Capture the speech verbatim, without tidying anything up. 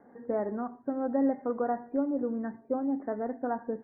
esterno sono delle folgorazioni e illuminazioni attraverso la sua